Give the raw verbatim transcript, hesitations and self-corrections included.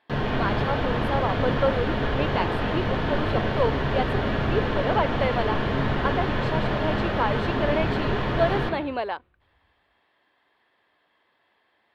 माझ्या फोनचा वापर करून मी टॅक्सीही बुक करू शकतो याचं किती बरं वाटतंय मला. आता रिक्षा शोधायची काळजी करण्याची गरज नाही मला.